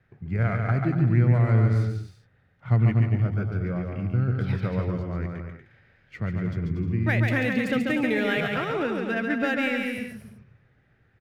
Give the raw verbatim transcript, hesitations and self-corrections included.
Yeah, I didn't realize how many people had that day off either yeah. until I was like trying to go to the movie. Right, trying to do something and you're like, oh, everybody's